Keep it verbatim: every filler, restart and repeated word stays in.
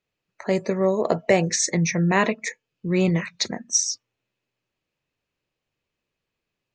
played the role of Banks in dramatic reenactments.